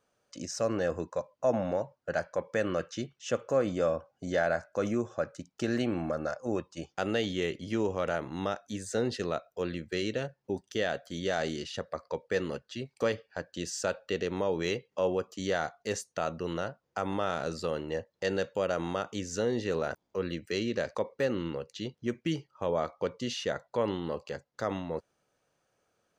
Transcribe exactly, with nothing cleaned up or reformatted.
chỉ son nèo hụt có om mỏ đã có pen nó chỉ cho có giờ giờ là có yêu họ chỉ kilim mà na uti anh ấy ye yêu họ là Ma Isangela Oliveira o que a tia ye chapa có pen nó chỉ coi hạt chỉ sát để mau về ở tia estado na Amazônia ene para Ma Isangela Oliveira có pen nó chỉ yupi họ có tisha con nó kia cam